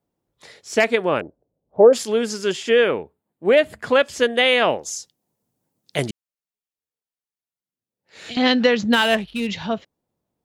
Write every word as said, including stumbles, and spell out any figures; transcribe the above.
Second one, horse loses a shoe with clips and nails. And and there's not a huge hoof.